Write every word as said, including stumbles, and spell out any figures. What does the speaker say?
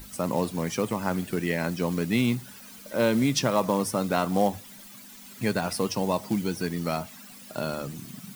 مثلا آزمایشات رو همینطوری انجام بدین، می چقدر مثلا در ماه یا در سال شما باید پول بذارین و